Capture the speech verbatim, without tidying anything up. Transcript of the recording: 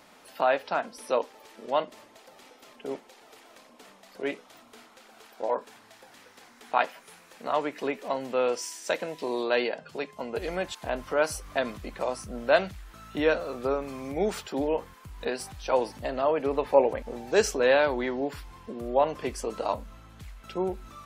five times. So one, two, three, four, five. Now we click on the second layer, click on the image and press M, because then here the move tool is chosen. And now we do the following. This layer we move one pixel down, two,